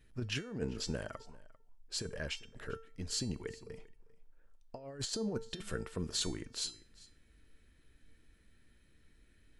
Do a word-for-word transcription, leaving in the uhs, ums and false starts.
"The Germans now," said Ashton-Kirk insinuatingly, "are somewhat different from the Swedes."